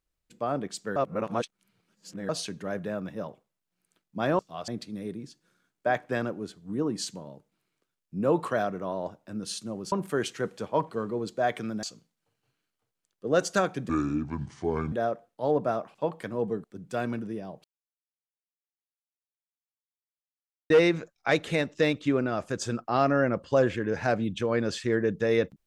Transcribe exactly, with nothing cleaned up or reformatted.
Bond experiment, but much snares or drive down the hill. My own nineteen eighties. Back then it was really small. No crowd at all, and the snow was. My first trip to Hochgurgel was back in the next. But let's talk to Dave and find out all about Hoch and Oberg, the Diamond of the Alps. Dave, I can't thank you enough. It's an honor and a pleasure to have you join us here today at